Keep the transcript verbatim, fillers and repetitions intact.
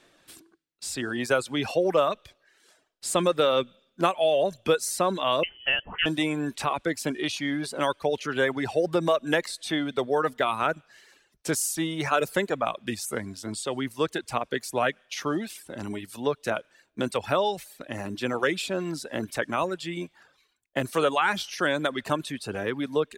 series as we hold up some of the, not all, but some of trending topics and issues in our culture today. We hold them up next to the Word of God to see how to think about these things. And so we've looked at topics like truth, and we've looked at mental health and generations and technology. And for the last trend that we come to today, we look